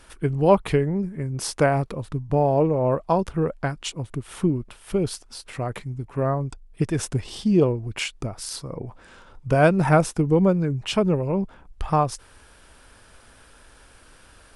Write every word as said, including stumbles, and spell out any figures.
invoking instead of the ball or outer edge of the foot first striking the ground, it is the heel which does so. Then has the woman in general passed